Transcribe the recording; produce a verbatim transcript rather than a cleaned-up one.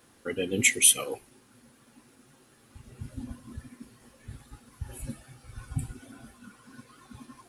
For an inch or so.